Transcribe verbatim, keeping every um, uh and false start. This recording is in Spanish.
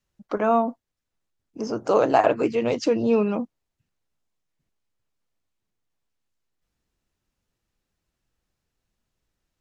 Pero eso todo largo y yo no he hecho ni uno.